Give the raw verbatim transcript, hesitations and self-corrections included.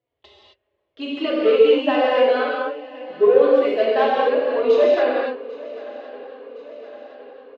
कितले बेगीन जालें ना दोन सेकंदां भितर पयशे